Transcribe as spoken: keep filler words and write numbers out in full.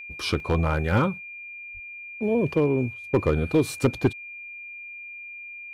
przekonania, no to spokojnie, to sceptyczne.